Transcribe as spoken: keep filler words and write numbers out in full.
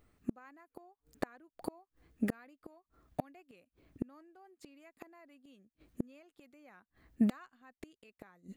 ᱵᱟᱱᱟ ᱠᱚ, ᱛᱟᱹᱨᱩᱵ ᱠᱚ, ᱜᱟᱹᱲᱤ ᱠᱚ ᱚᱸᱰᱮ ᱜᱮ ᱱᱚᱱᱫᱚᱱ ᱪᱤᱲᱤᱭᱟᱠᱷᱟᱱᱟ ᱨᱮᱜᱤᱧ ᱧᱮᱞ ᱠᱮᱫᱮᱭᱟ ᱫᱟᱜ ᱦᱟᱹᱛᱤ ᱮᱠᱟᱞ᱾